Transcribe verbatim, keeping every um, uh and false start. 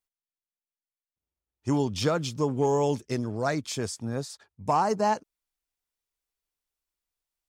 He will judge the world in righteousness. By that,